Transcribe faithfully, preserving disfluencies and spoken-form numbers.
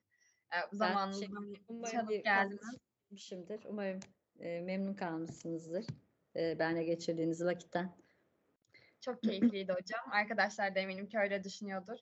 E, zamanınızı çalıp geldiniz. Umarım e, memnun kalmışsınızdır. E, benle geçirdiğiniz vakitten. Çok keyifliydi hocam. Arkadaşlar da eminim ki öyle düşünüyordur.